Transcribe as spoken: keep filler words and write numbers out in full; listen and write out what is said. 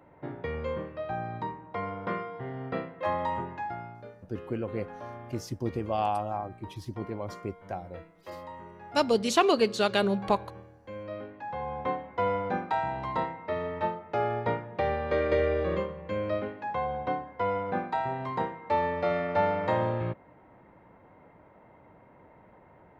Per quello che, che si poteva, che ci si poteva aspettare. Vabbè, diciamo che giocano un po'